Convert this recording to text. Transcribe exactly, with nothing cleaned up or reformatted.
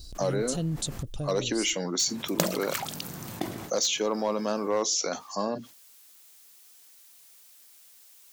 آره حالا که به شما رسید دروغه. پس چرا مال من راسته ها؟